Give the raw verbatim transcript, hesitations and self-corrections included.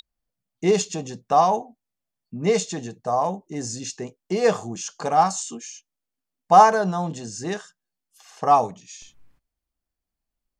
este edital, neste edital existem erros crassos, para não dizer fraudes.